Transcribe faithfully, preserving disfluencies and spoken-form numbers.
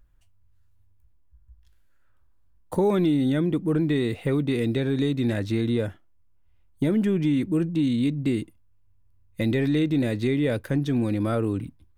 Ko woni ñamdu ɓurdi heewde e nder leydi Najeriya. Ñamduuji ɓurɗi yiɗde e nder leydi Najeriya kanjum woni marori.